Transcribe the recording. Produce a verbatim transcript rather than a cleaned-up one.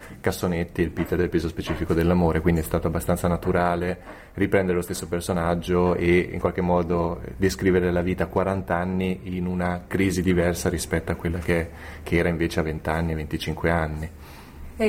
Cassonetti, il Peter del peso specifico dell'amore, quindi è stato abbastanza naturale riprendere lo stesso personaggio e in qualche modo descrivere la vita a quaranta anni in una crisi diversa rispetto a quella che, che era invece a venti anni, venticinque anni.